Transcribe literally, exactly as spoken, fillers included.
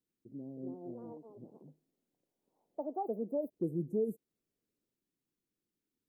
There's rejoice. There's rejoice.